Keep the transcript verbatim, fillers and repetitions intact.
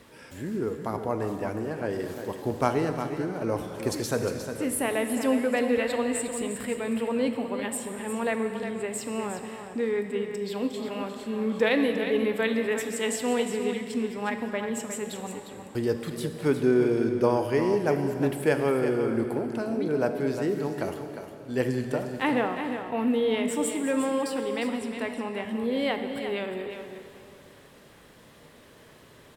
Vu euh, par rapport à l'année dernière et pouvoir comparer un peu, alors qu'est-ce que ça donne? C'est ça, la vision globale de la journée, c'est que c'est une très bonne journée, qu'on remercie vraiment la mobilisation euh, de, de, des gens qui, ont, qui nous donnent et des bénévoles des associations et des élus qui nous ont accompagnés sur cette journée. Il y a tout type de denrées, là où vous venez de faire euh, le compte, hein, oui. de la pesée, donc alors, les résultats? Alors, on est sensiblement sur les mêmes résultats que l'an dernier, à peu près... Euh,